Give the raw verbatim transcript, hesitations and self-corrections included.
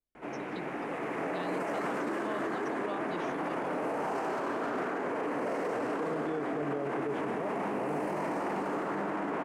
Çok iyi. Yani insanlar çok doğasına çok rahat yaşıyorlar orada. Önce yaşayan bir arkadaşım var.